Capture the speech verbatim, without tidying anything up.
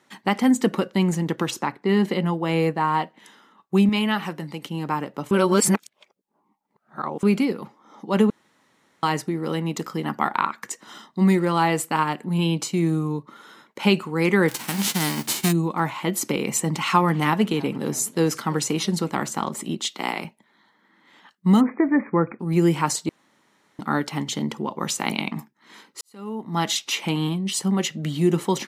that tends to put things into perspective in a way that we may not have been thinking about it before. To listen, what do we do? What do we realize we really need to clean up our act? When we realize that we need to pay greater attention to our headspace and to how we're navigating those, those conversations with ourselves each day. Most of this work really has to do with our attention to what we're saying. So much change, so much beautiful